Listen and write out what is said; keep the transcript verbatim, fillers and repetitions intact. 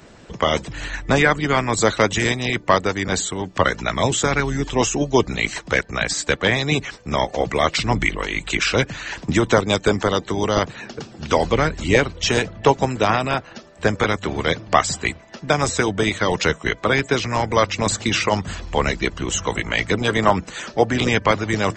Pad. Najavljivano zahlađenje i padavine su pred nama. U Sarajevu jutros ugodnih petnaest stepeni, no oblačno, bilo je i kiše. Jutarnja temperatura dobra jer će tokom dana temperature pasti. Danas se u B i H očekuje pretežno oblačno s kišom, ponegdje pljuskovima i grmljavinom, obilnije padavine